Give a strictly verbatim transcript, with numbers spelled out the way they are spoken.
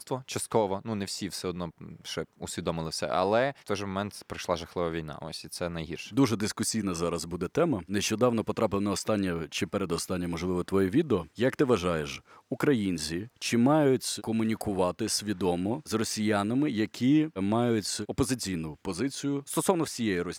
частково, ну не всі все одно ще усвідомили все, але в той же момент прийшла жахлива війна, ось і це найгірше. Дуже дискусійна зараз буде тема. Нещодавно потрапив на останнє, чи передостаннє, можливо, твоє відео. Як ти вважаєш, українці чи мають комунікувати свідомо з росіянами, які мають опозиційну позицію стосовно всієї Росії?